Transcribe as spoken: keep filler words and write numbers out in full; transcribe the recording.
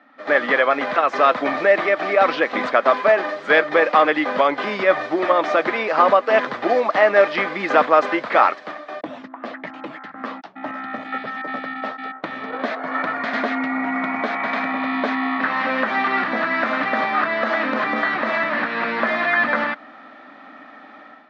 Երևանի տասը ակումբներ եւ լիարժեք լիցքաթափվել ձեռք բեր անելիք բանկի եւ Boom ամսագրի համատեղ Boom Energy Visa Plastic Card։